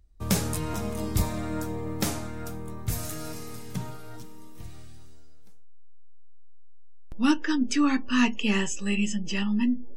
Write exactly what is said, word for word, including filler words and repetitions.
Welcome to our podcast, ladies and gentlemen.